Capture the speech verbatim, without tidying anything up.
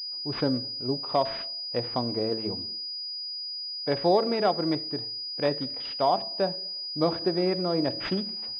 aus dem Lukas-Evangelium. Bevor wir aber mit der Predigt starten, möchten wir noch in eine Zeit